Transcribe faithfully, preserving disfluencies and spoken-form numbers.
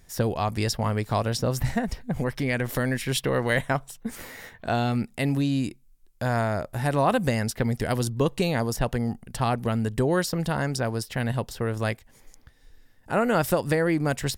So obvious why we called ourselves that, working at a furniture store warehouse. Um, and we uh, had a lot of bands coming through. I was booking. I was helping Todd run the door sometimes. I was trying to help sort of like, I don't know, I felt very much, res-